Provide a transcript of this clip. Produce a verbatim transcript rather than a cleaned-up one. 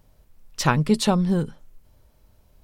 Tanketomhed.